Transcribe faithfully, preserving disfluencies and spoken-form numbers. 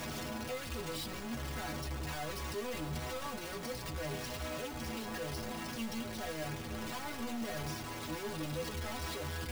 Air conditioning, front, power steering, four-wheel disc brakes, eight speakers, C D player, power windows, rear window defroster,